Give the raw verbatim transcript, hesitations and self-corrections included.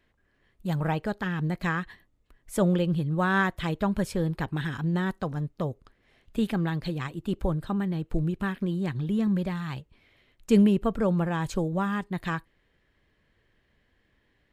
อย่างไรก็ตามนะคะทรงเล็งเห็นว่าไทยต้องเผชิญกับมหาอำนาจตะวันตกที่กำลังขยายอิทธิพลเข้ามาในภูมิภาคนี้อย่างเลี่ยงไม่ได้จึงมีพระบรมราโชวาทนะคะ